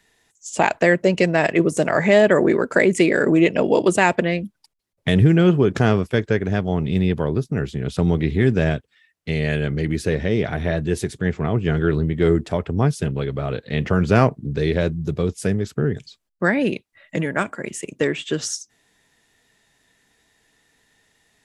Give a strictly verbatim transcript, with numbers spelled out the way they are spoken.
sat there thinking that it was in our head or we were crazy or we didn't know what was happening. And who knows what kind of effect that could have on any of our listeners. You know, someone could hear that and maybe say, hey, I had this experience when I was younger. Let me go talk to my sibling about it. And turns out they had the both same experience. Right. And you're not crazy. There's just